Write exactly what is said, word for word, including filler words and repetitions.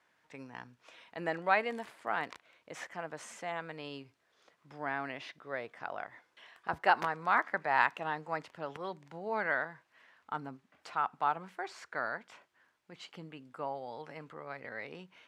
them. And then right in the front is kind of a salmony brownish gray color. I've got my marker back, and I'm going to put a little border on the top bottom of her skirt, which can be gold embroidery.